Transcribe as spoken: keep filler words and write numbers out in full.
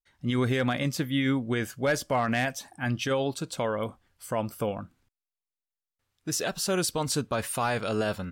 and you will hear my interview with Wes Barnett and Joel Totoro from Thorn. This episode is sponsored by five eleven.